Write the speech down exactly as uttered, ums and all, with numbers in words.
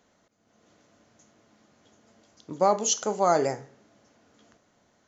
бабушка валя